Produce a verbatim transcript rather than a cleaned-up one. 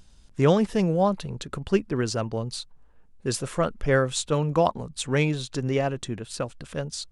The only thing wanting to complete the resemblance is the front pair of stone gauntlets raised in the attitude of self-defense.